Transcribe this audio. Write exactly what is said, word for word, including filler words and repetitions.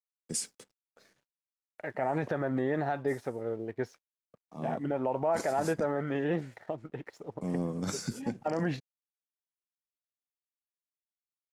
كسب. كان عندي تمنيين حد يكسب غير اللي كسب. يعني اه من الأربعة كان عندي تمنيين حد يكسب. اه أنا مش